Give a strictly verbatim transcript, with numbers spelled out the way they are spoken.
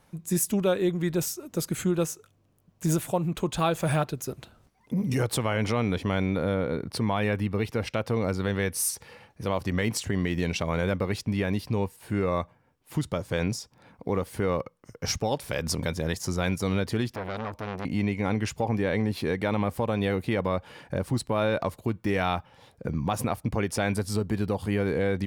siehst du da irgendwie das, das Gefühl, dass diese Fronten total verhärtet sind? Ja, zuweilen schon. Ich meine, äh, zumal ja die Berichterstattung, also wenn wir jetzt ich sag mal, auf die Mainstream-Medien schauen, ja, dann berichten die ja nicht nur für Fußballfans oder für Sportfans, um ganz ehrlich zu sein, sondern natürlich, da werden auch dann diejenigen angesprochen, die ja eigentlich äh, gerne mal fordern, ja okay, aber äh, Fußball aufgrund der äh, massenhaften Polizeieinsätze soll bitte doch hier äh, die